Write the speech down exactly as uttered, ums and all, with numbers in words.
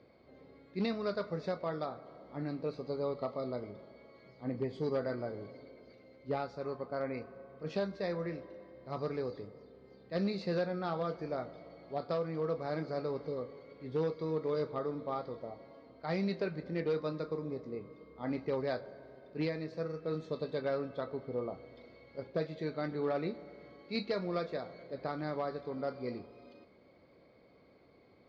तिने मुलाचा फडशा पाडला आणि नंतर स्वतःजवळ कापायला लागली आणि भेसूर रडायला लागली। या सर्व प्रकाराने प्रशांतचे आईवडील घाबरले होते। त्यांनी शेजाऱ्यांना आवाज दिला। वातावरण एवढं भयानक झालं होतं की जो तो डोळे फाडून पाहत होता। काहींनी तर भीतीने डोळे बंद करून घेतले आणि तेवढ्यात प्रियाने सर्रकन स्वतःच्या गालावरून चाकू फिरवला। रक्ताची चिळकांडी उडाली। ती त्या मुलाच्या त्या तान्ह्या बाळाच्या तोंडात गेली।